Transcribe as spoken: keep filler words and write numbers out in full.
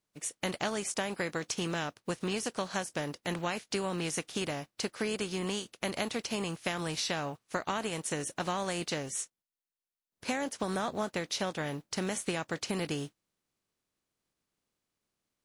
and Ellie Steingraber team up with musical husband and wife duo Musiquita to create a unique and entertaining family show for audiences of all ages. Parents will not want their children to miss the opportunity.